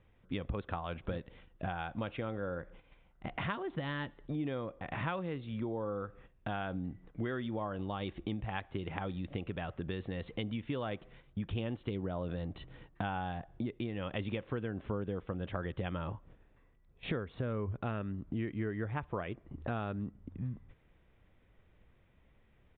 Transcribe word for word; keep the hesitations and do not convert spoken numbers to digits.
you know, post-college, but uh, much younger. How is that, you know, how has your, um, where you are in life impacted how you think about the business? And do you feel like you can stay relevant, uh, you, you know, as you get further and further from the target demo? Sure. So um, you're, you're, you're half right. Um,